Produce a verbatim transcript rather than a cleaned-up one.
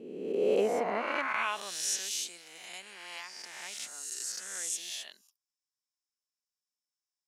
problem associated with any reactive hyperosmosis.